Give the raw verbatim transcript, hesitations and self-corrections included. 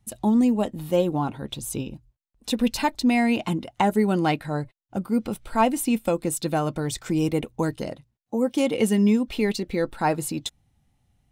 It's only what they want her to see. To protect Mary and everyone like her, a group of privacy-focused developers created Orchid. Orchid is a new peer-to-peer privacy tool